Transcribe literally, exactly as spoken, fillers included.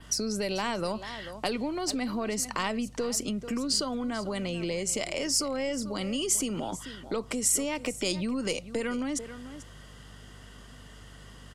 de lado, algunos mejores hábitos, incluso una buena iglesia. Eso es buenísimo, lo que sea que te ayude, pero no es